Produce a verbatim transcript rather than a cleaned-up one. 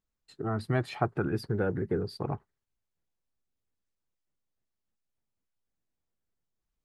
ما سمعتش حتى الاسم ده قبل كده الصراحة.